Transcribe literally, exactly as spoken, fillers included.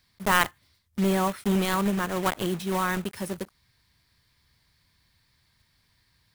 that male, female, no matter what age you are, and because of the